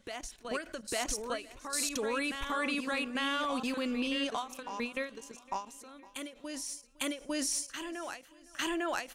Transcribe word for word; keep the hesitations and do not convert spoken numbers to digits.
best, like, we're at the best, story like, party story right party now. right now. You and me, off and reader. This is awesome. And it was, and it was, I don't know, I, I don't know, I